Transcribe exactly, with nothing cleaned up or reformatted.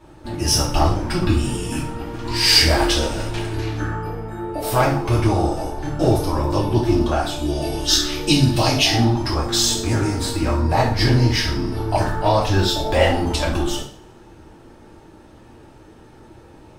is about to be shattered. Frank Beddor, author of The Looking Glass Wars, invites you to experience the imagination of artist Ben Templeson.